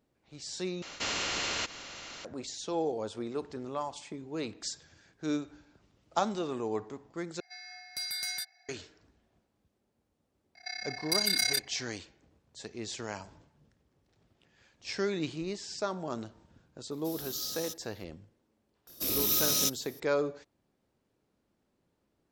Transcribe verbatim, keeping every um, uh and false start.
He sees that we saw as we looked in the last few weeks, who, under the Lord, brings a, a great victory to Israel. Truly, he is someone, as the Lord has said to him. The Lord turned to him and said, go